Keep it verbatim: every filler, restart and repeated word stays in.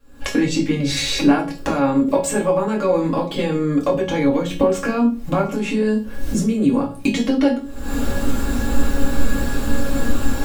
czterdzieści pięć lat, ta obserwowana gołym okiem obyczajowość polska bardzo się zmieniła. I czy to tak